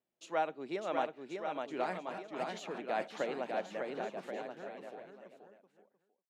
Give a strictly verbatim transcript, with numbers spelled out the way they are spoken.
Radical healing. I'm like, dude, I, dude, I just heard a guy pray like I've prayed like I've prayed like I've prayed.